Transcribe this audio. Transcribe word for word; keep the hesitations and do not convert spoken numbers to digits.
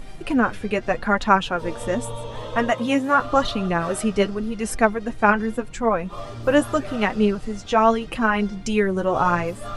We cannot forget that Kartashov exists, and that he is not blushing now as he did when he discovered the founders of Troy, but is looking at me with his jolly, kind, dear little eyes.